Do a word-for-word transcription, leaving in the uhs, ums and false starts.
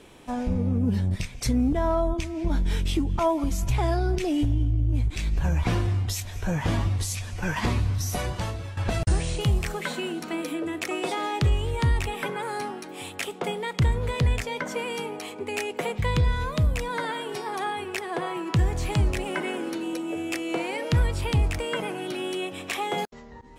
To know, you always tell me, perhaps, perhaps, perhaps. खुशी खुशी पहना तेरा दिया गहना, कितना कंगन जचे देख कलाई आई आई आई, तुझे मेरे लिए मुझे तेरे लिए है।